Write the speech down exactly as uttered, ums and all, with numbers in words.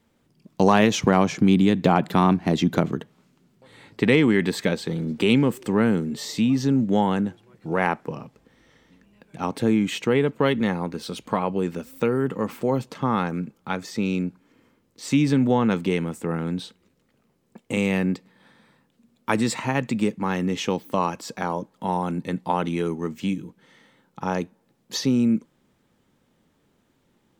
Elias Roush Media dot com has you covered. Today we are discussing Game of Thrones Season one Wrap-Up. I'll tell you straight up right now, this is probably the third or fourth time I've seen Season one of Game of Thrones, and I just had to get my initial thoughts out on an audio review. I've seen